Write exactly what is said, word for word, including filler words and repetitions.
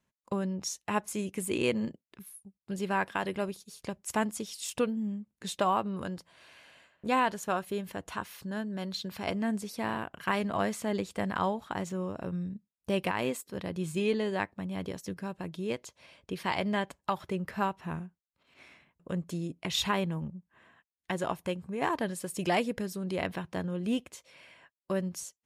und habe sie gesehen. Und sie war gerade, glaube ich, ich glaube zwanzig Stunden gestorben. Und ja, das war auf jeden Fall tough, ne? Menschen verändern sich ja rein äußerlich dann auch. Also ähm, der Geist oder die Seele, sagt man ja, die aus dem Körper geht, die verändert auch den Körper und die Erscheinung. Also oft denken wir, ja, dann ist das die gleiche Person, die einfach da nur liegt. Und